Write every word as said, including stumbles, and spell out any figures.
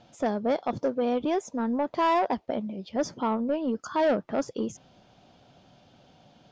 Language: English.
Survey of the various non-motile appendages found in eukaryotes is